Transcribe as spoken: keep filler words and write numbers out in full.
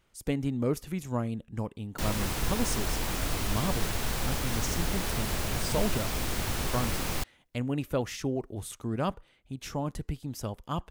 spending most of his reign not in glamorous palaces, marble, but in the simple tent of a soldier at the front. And when he fell short or screwed up, he tried to pick himself up